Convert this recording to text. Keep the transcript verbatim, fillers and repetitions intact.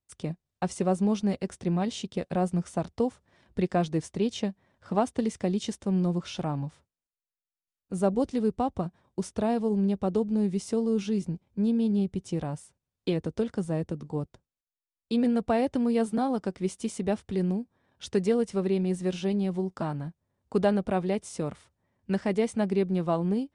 а всевозможные экстремальщики разных сортов при каждой встрече хвастались количеством новых шрамов. Заботливый папа устраивал мне подобную веселую жизнь не менее пяти раз, и это только за этот год. Именно поэтому я знала, как вести себя в плену, что делать во время извержения вулкана, куда направлять серф, находясь на гребне волны,